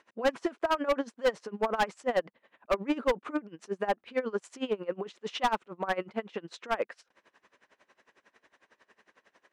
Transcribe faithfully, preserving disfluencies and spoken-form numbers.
Whence if thou noticed this in what I said, a regal prudence is that peerless seeing in which the shaft of my intention strikes.